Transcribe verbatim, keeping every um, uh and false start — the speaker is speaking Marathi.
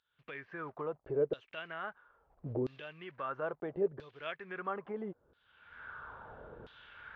पैसे उकळत फिरत असताना गुंडांनी बाजारपेठेत घबराट निर्माण केली.